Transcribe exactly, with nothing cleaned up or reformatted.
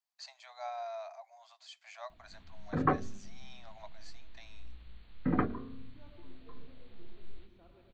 Assim, de jogar alguns outros tipos de jogo, por exemplo, um FPSzinho, alguma coisa assim, tem...